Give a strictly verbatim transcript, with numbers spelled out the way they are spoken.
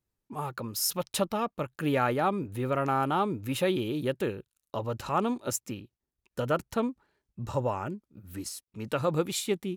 अस्माकं स्वच्छताप्रक्रियायां विवरणानां विषये यत् अवधानम् अस्ति तदर्थं भवान् विस्मितः भविष्यति।